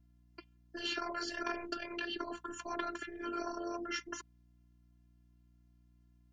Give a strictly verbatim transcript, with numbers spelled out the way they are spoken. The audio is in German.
Ich habe Sie eindringlich aufgefordert, für Ihre arabischen